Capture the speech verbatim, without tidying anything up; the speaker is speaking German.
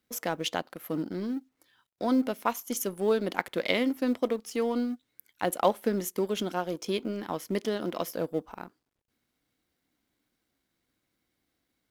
Ausgabe stattgefunden und befasst sich sowohl mit aktuellen Filmproduktionen als auch filmhistorischen Raritäten aus Mittel- und Osteuropa.